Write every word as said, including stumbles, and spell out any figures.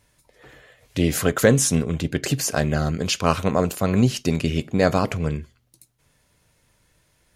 Die Frequenzen und die Betriebseinnahmen entsprachen am Anfang nicht den gehegten Erwartungen.